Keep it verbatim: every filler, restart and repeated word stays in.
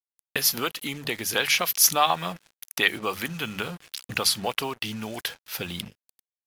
Es wird ihm der Gesellschaftsname „Der Überwindende“ und das Motto „Die Not“ verliehen.